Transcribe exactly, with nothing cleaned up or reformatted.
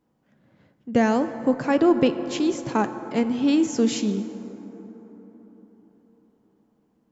Dell, Hokkaido Baked Cheese Tart and Hei Sushi